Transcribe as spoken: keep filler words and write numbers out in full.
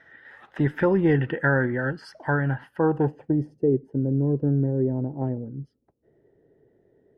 The affiliated areas are in a further three states in the Northern Mariana Islands.